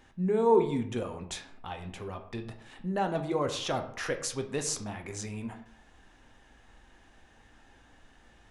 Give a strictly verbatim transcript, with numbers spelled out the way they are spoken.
No, you don't, I interrupted. None of your sharp tricks with this magazine.